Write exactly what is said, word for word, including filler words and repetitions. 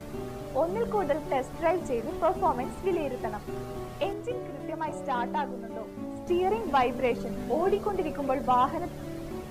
ഒന്നിൽ കൂടുതൽ test drive ചെയ്ത് പെർഫോമൻസ് വിലയിരുത്തണം. എഞ്ചിൻ കൃത്യമായി സ്റ്റാർട്ട് ആകുന്നുണ്ടോ, സ്റ്റിയറിംഗ് വൈബ്രേഷൻ, ഓടിക്കൊണ്ടിരിക്കുമ്പോൾ വാഹനം